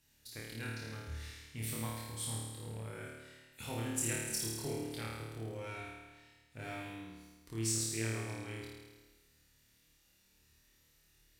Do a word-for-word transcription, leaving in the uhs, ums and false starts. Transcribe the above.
inför matcher och sånt. Och jag har väl inte jättestor koll kanske på, eh, på vissa spelare vad de har gjort